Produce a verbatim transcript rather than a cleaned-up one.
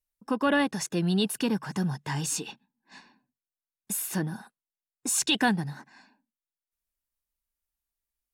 心得として身につけることも大事。その指揮官殿、